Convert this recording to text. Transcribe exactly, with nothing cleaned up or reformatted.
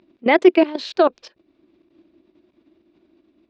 Netteke has stopped.